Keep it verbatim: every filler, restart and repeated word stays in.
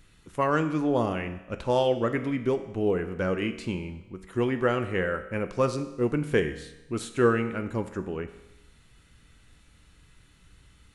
Far into the line, a tall, ruggedly built boy of about eighteen, with curly brown hair and a pleasant, open face, was stirring uncomfortably.